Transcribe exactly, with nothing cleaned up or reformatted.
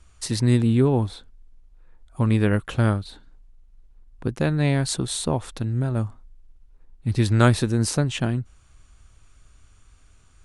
This is nearly yours, only there are clouds, but then they are so soft and mellow. It is nicer than sunshine.